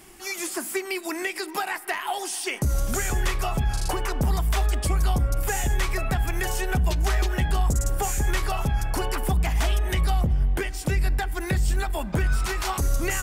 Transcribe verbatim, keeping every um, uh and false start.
You used to see me with niggas, but that's that old shit. Real nigga, quick to pull a fucking trigger. Fat niggas, definition of a real nigga. Fuck nigga, quick to fucking hate nigga. Bitch nigga, definition of a bitch nigga. Now